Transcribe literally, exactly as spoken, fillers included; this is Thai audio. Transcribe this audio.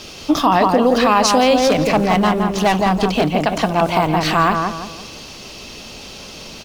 ขอให้คุณลูกค้าช่วยเขียนคำแนะนำแสดงความคิดเห็นให้กับทางเราแทนนะคะ